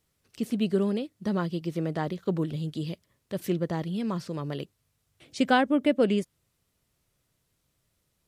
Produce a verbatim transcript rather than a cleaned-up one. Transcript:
किसी भी गिरोह ने धमाके की जिम्मेदारी कबूल नहीं की है। तफसील बता रही हैं मासूमा मलिक। शिकारपुर के पुलिस